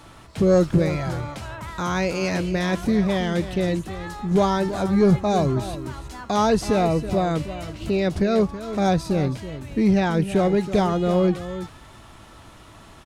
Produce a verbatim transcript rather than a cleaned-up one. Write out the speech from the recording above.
program. I am Matthew Harrington, one of your hosts. Also from Camp Hill, Hudson, we have Joe McDonald,